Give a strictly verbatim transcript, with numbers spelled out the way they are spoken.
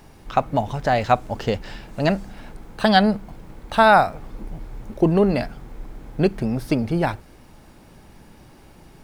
ครับหมอเข้าใจครับโอเคงั้นถ้างั้นถ้าคุณนุ่นเนี่ยนึกถึงสิ่งที่อยาก